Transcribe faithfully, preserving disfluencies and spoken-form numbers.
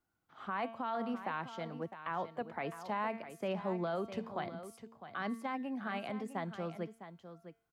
High quality high fashion quality without fashion the price without tag. The price Say tag. hello Say to hello Quince. To Quince. I'm snagging high end essentials like